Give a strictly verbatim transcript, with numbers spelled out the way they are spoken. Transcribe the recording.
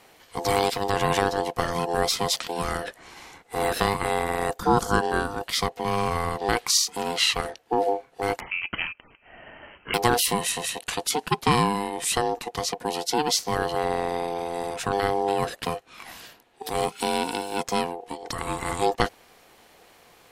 Dans les journaux, j'ai entendu parler d'un ancien client avait un court roman qui s'appelait Max et les chats. Et donc, ce, ce, cette critique était somme toute assez positive, c'était dans un journal new-yorkais. Et, et, et était une